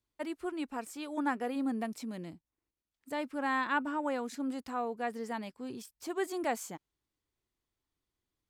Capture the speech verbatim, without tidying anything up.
दावबायारिफोरनि फारसे अनागारि मोन्दांथि मोनो, जायफोरा आबहावायाव सोमजिथाव गाज्रि जानायखौ इसेबो जिंगा सिया!